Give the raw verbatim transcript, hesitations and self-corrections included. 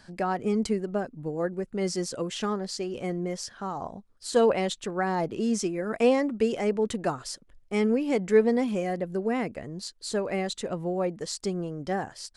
got into the buckboard with Missus O'Shaughnessy and Miss Hall, so as to ride easier and be able to gossip, and we had driven ahead of the wagons so as to avoid the stinging dust.